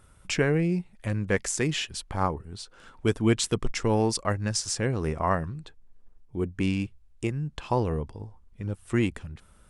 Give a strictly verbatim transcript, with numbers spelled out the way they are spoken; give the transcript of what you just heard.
arbitrary and vexatious powers with which the patrols are necessarily armed would be intolerable in a free country.